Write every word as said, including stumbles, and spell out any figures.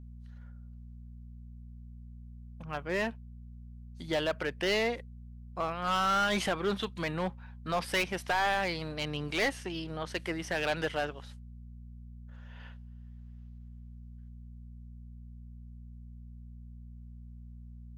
A ver. Ya le apreté. Ay, se abrió un submenú. No sé, está en, en inglés y no sé qué dice a grandes rasgos.